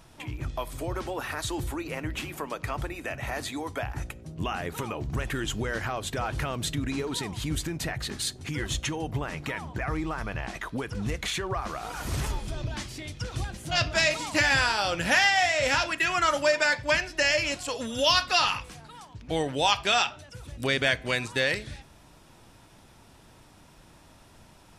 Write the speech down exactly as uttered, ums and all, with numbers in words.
Affordable, hassle-free energy from a company that has your back. Live from the Renters Warehouse dot com studios in Houston, Texas, here's Joel Blank and Barry Laminack with Nick Sharara. What's up, H-Town? Hey, how we doing on a Way Back Wednesday? It's Walk Off or Walk Up Way Back Wednesday.